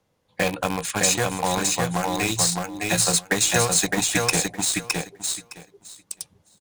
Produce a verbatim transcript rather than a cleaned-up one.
and Amavasya falls on Mondays as a special significant.